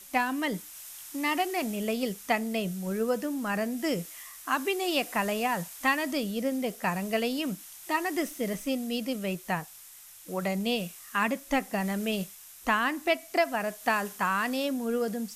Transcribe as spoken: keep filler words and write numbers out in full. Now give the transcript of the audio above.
டாமல் நடன நிலையில் தன்னை முழுவதும் மறந்து அபிநய கலையால் தனது இரண்டு கரங்களையும் தனது சிரசின் மீது வைத்தான். உடனே அடுத்த கணமே தான் பெற்ற வரத்தால் தானே முழுவதும்